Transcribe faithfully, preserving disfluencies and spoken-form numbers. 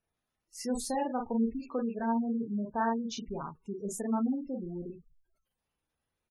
Si osserva come piccoli granuli metallici piatti, estremamente duri.